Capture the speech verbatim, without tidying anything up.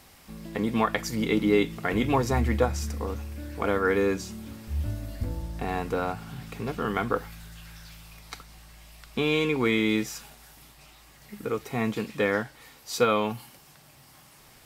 I need more X V eighty-eight, or I need more Xandri Dust, or whatever it is. And uh, I can never remember. Anyways, little tangent there. So